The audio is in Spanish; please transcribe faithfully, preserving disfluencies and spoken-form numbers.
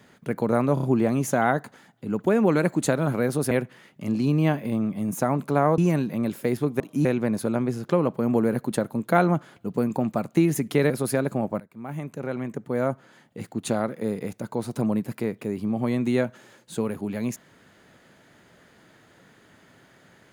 recordando a Julián Isaac. Eh, lo pueden volver a escuchar en las redes sociales, en línea, en, en SoundCloud y en, en el Facebook del Venezuelan Business Club. Lo pueden volver a escuchar con calma, lo pueden compartir si quieren, redes sociales, como para que más gente realmente pueda escuchar eh, estas cosas tan bonitas que, que dijimos hoy en día sobre Julián Isaac.